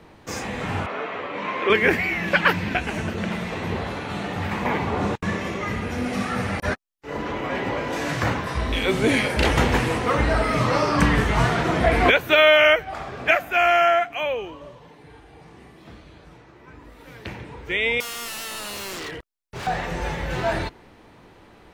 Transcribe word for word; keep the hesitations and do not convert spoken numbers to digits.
Look at Yes, sir. Yes, sir. Oh. Damn.